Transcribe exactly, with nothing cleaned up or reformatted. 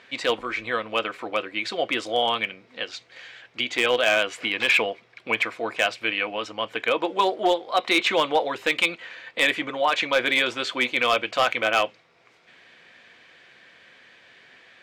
detailed version here on weather for Weather Geeks. It won't be as long and as detailed as the initial winter forecast video was a month ago, but we'll we'll update you on what we're thinking. And if you've been watching my videos this week, you know I've been talking about how